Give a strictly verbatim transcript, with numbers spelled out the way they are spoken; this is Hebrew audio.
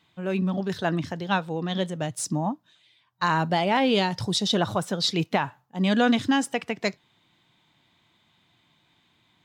לא יגמרו בכלל מחדירה, והוא אומר את זה בעצמו. הבעיה היא התחושה של החוסר שליטה. אני עוד לא נכנס, טק, טק, טק.